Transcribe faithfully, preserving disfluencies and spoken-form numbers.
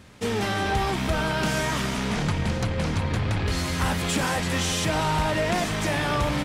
I've tried to shut it down.